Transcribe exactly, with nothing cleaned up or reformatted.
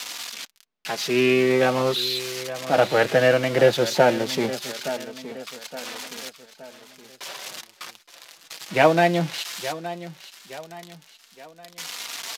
Así, digamos, para poder tener un ingreso estable, sí. Ya un año, ya un año, ya un año, ya un año.